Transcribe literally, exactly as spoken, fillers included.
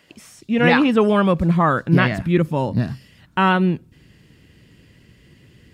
You know what yeah. I mean? He's a warm, open heart, and yeah, that's yeah. beautiful. Yeah. Um,